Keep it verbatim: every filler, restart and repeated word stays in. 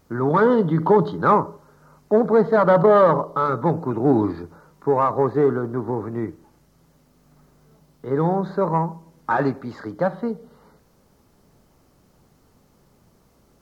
Loin du continent, on préfère d'abord un bon coup de rouge pour arroser le nouveau venu. Et l'on se rend à l'épicerie café